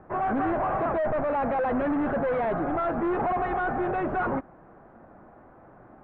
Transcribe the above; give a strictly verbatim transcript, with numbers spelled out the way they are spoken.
ñu ngi xëccoo ko balaa gàllaaj noonu ñu ngi xëccoo yaay ji image bi xoolal ma image bi ndeysaan